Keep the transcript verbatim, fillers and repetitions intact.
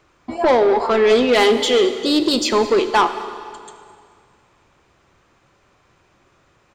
货物和人员至低地球轨道。